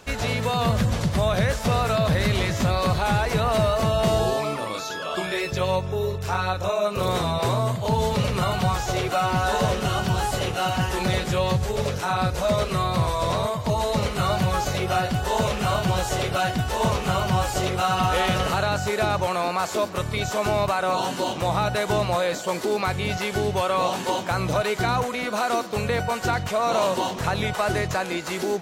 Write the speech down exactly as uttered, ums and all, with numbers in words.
जीव महेश्वर हेले सहाय तुमे जपुथा धन ओम नमः शिवाय तुमे जपुथा धन ओम नमः शिवाय ओम नमः शिवाय ओम नमः शिवाय धारा श्रावण मास प्रति सोमवार महादेव महेश्वर को मागी जीवु बर कांधरे काउड़ी भार तुंडे पंचाक्षर खाली पादे चाली जीवु